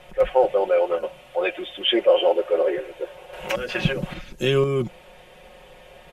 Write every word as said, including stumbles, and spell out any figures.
La France, on est, on, est, on est tous touchés par ce genre de conneries. Ouais, c'est sûr. Et euh,